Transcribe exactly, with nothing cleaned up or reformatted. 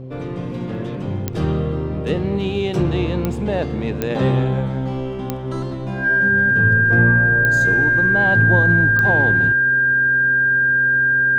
Then the Indians met me there. So the mad one called me